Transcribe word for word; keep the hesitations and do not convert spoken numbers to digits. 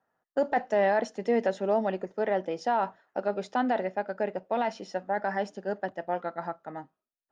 Õpetaja ja arsti töötasu loomulikult võrrelda ei saa, aga kui standardid väga kõrged pole, siis saab väga hästi ka õpetaja palgaga hakkama.